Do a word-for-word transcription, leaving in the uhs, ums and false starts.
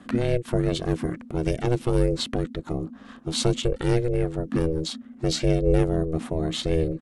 paid for his effort by the edifying spectacle of such an agony of repentance as he had never before seen.